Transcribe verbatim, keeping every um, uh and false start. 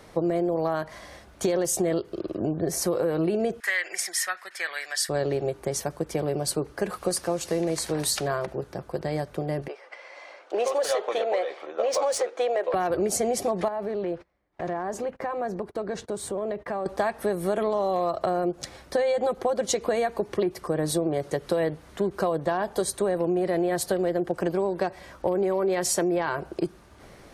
Pomenula tjelesne limite, mislim svako tijelo ima svoje limite i svako tijelo ima svoju krhkost kao što ima i svoju snagu, tako da ja tu ne bih... Nismo se time, nismo se time bavili, mi se nismo bavili razlikama zbog toga što su one kao takve vrlo, um, to je jedno područje koje je jako plitko, razumijete, to je tu kao datost, tu evo Miran i ja stojimo jedan pokraj drugoga, on je on, ja sam ja. I